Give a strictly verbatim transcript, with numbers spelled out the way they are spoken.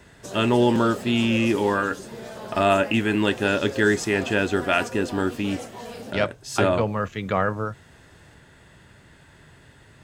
a Nolan Murphy or uh, even like a, a Gary Sanchez or Vasquez Murphy. Yep, uh, so. I'd go Murphy Garver.